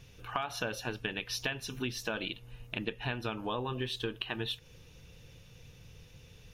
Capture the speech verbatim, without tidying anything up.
The process has been extensively studied and depends on well-understood chemistry.